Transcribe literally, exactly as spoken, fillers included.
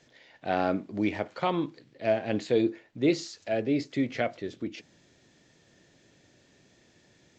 Um, we have come, uh, and so this uh, these two chapters, which